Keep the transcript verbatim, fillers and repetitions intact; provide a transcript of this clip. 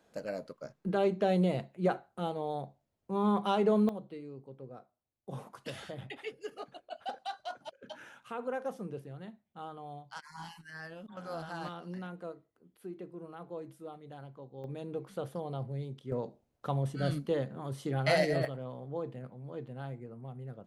だからとか。大体ね、いや、あの、うん、I don't know っていうことが多くてはぐらかすんですよね。あの、ああ、なるほど。あー、まあ、はい。なんかついてくるな、こいつは、みたいな、こう、こう面倒くさそうな雰囲気を醸しうん。出して、うん知らないよ、そええれを覚えて、覚えてないけど、まあ見なかっ